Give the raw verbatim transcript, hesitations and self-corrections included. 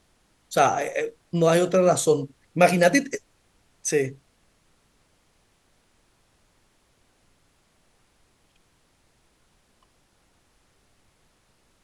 O sea, eh, eh, no hay otra razón. Imagínate, eh, sí,